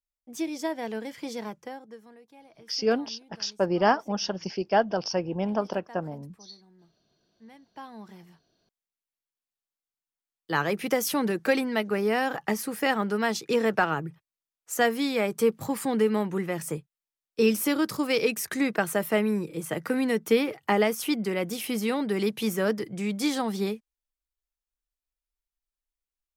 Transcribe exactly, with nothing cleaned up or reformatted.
Accions expedirà un certificat del seguiment del tractament. La réputation de Colin Maguire a souffert un dommage irréparable. Sa vie a été profondément bouleversée. Et il s'est retrouvé exclu par sa famille et sa communauté à la suite de la diffusion de l'épisode du dix janvier